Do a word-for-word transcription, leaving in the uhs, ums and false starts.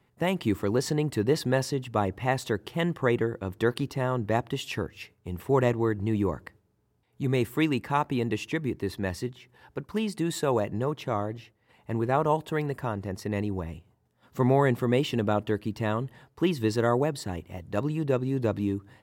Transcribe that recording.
Thank you for listening to this message by Pastor Ken Prater of Durkeetown Baptist Church in Fort Edward, New York. You may freely copy and distribute this message, but please do so at no charge and without altering the contents in any way. For more information about Durkeetown, please visit our website at w w w